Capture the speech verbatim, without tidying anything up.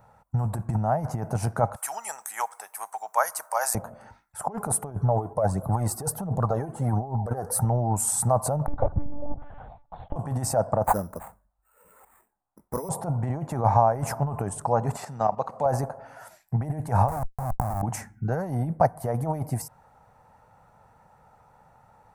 Ну допинайте, это же как тюнинг, ёптать. Вы покупаете пазик. Сколько стоит новый пазик? Вы, естественно, продаете его, блядь, ну, с наценкой как минимум сто пятьдесят процентов. Просто берете гаечку, ну, то есть кладете на бок пазик, берете гаечку, да, и подтягиваете все.